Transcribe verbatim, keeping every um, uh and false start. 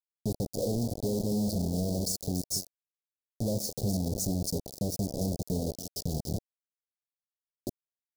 with its own buildings and narrow streets, less keen seems a pleasant and village king.